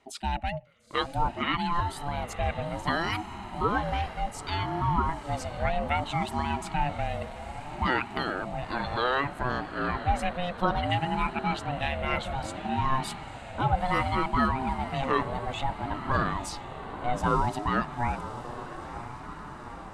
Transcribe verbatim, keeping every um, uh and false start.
Landscaping, outdoor patios, landscaping design, lawn maintenance, and more. Visit Green Ventures Landscaping. Visit me Plumbing, Heating, and Air Conditioning in Nashville Studios. I would be glad to have you in the membership with the Birds. As always, about